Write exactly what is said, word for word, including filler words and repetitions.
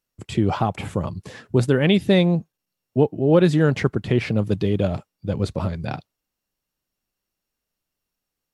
to hopped from. Was there anything, what, what is your interpretation of the data that was behind that?